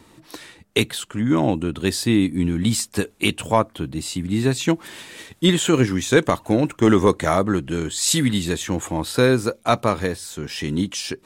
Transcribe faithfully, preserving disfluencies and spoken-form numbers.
excluant de dresser une liste étroite des civilisations, il se réjouissait par contre que le vocable de civilisation française apparaisse chez Nietzsche